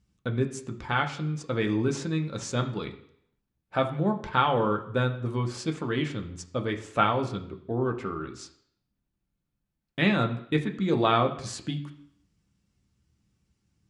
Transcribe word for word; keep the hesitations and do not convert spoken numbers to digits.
amidst the passions of a listening assembly, have more power than the vociferations of a thousand orators. And if it be allowed to speak